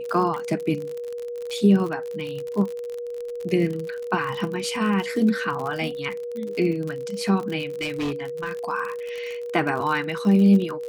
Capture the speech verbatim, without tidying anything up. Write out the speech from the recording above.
ก็จะเป็นเที่ยวแบบในพวกเดินป่าธรรมชาติขึ้นเขาอะไรเงี้ยเออเหมือนจะชอบในในเวนั้นมากกว่าแต่แบบออยไม่ค่อยได้มีโอกาส